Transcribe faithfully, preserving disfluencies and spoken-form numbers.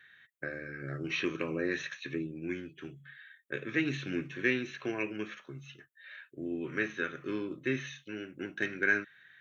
Uh, um Chevrolet que se vê muito, uh, vê-se muito, vê-se com alguma frequência. O, mas uh, desse não, não tenho grande